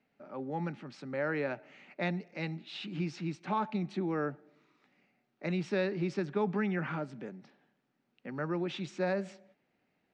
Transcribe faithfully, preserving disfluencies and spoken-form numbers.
a woman from Samaria, and and she, he's he's talking to her, and he says he says, "Go bring your husband." And remember what she says?